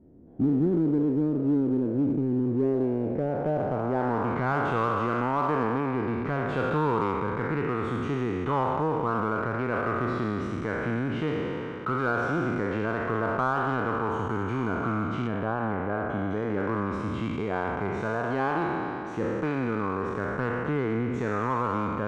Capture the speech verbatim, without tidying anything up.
Il giorno dell'esordio della vittoria mondiale in Qatar parliamo di calcio oggi a moda nel meglio di calciatori, per capire cosa succede dopo, quando la carriera professionistica finisce, cosa significa girare quella pagina dopo su per giù una quindicina d'anni ad alti livelli agonistici e anche salariali, si appendono le scarpette e inizia una nuova vita